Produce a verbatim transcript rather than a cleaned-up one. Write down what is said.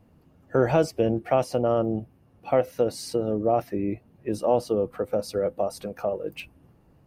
Her husband, Prasannan Parthasarathi, is also a professor at Boston College.